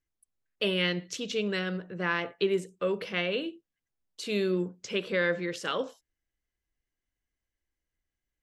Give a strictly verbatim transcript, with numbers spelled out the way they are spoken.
and teaching them that it is okay to take care of yourself